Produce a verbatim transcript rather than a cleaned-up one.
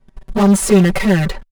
one soon occurred.